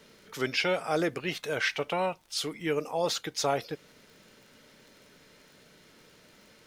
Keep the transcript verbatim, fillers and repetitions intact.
Ich wünsche alle Berichterstatter zu ihren ausgezeichneten